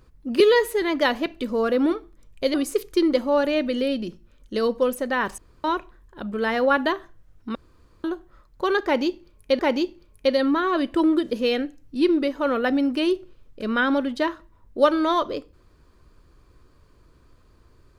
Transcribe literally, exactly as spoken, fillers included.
Gila Sénégal heɓti hoore mum eɗen wi siftinde hooreɓe leydi Léopold Sédar Senghor Abdoulaye Wade kono kadi e kadi eɗen maawi tongude heen yimɓe hono Lamine Gueye e Mamadou Dia wonnooɓe